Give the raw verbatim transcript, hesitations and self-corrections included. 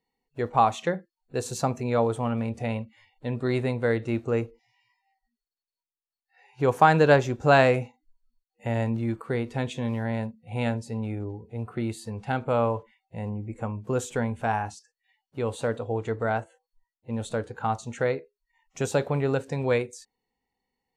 your posture. This is something you always want to maintain in breathing very deeply. You'll find that as you play and you create tension in your hands and you increase in tempo and you become blistering fast, you'll start to hold your breath and you'll start to concentrate. Just like when you're lifting weights,